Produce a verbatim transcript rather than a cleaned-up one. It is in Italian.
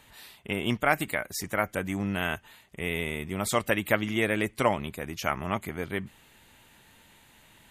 Eh, in pratica si tratta di una, eh, di una sorta di cavigliera elettronica, diciamo, no? Che verrebbe